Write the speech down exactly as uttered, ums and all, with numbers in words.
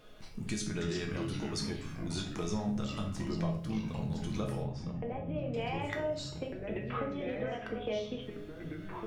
Donc, qu'est-ce que l'A D M R tout court? Parce que vous êtes présente un petit peu partout dans, dans toute la France. L'A D M R, c'est le premier réseau associatif